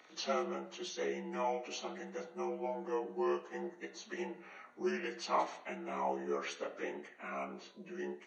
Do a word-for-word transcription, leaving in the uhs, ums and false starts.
determined to say no to something that's no longer working. It's been really tough, and now you're stepping and doing